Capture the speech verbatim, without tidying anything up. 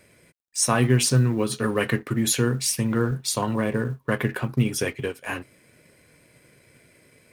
Sigerson was a record producer, singer, songwriter, record company executive, and